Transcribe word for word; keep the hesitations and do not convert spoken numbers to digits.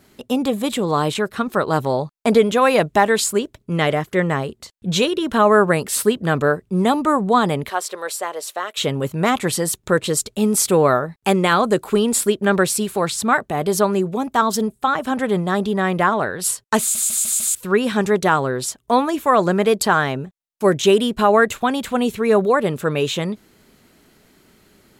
Individualize your comfort level and enjoy a better sleep night after night. J D Power ranks Sleep Number number one in customer satisfaction with mattresses purchased in-store. And now the Queen Sleep Number C four Smart Bed is only one thousand five hundred ninety-nine dollars. A three hundred dollars, only for a limited time. For J D Power twenty twenty-three award information,